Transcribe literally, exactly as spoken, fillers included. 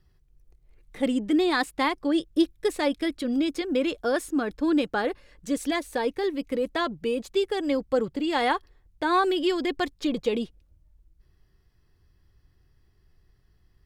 खरीदने आस्तै कोई इक साइकल चुनने च मेरे असमर्थ होने पर जिसलै साइकल विक्रेता बेजती करने उप्पर उतरी आया तां मिगी ओह्दे पर चिढ़ चढ़ी।